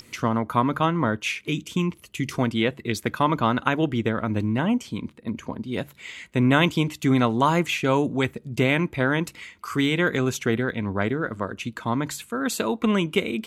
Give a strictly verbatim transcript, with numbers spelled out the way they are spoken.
Toronto Comic-Con, March eighteenth to twentieth is the Comic-Con. I will be there on the nineteenth and twentieth. The nineteenth, doing a live show with Dan Parent, creator, illustrator, and writer of Archie Comics' first openly gay